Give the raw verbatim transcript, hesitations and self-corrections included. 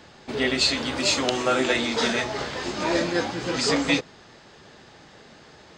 Gelişi gidişi onlarıyla ilgili bizim bir